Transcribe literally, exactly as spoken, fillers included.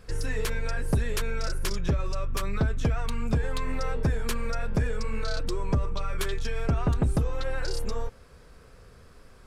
Сильно, сильно стучала по ночам. Дымно, дымно, дымно, думал по вечерам.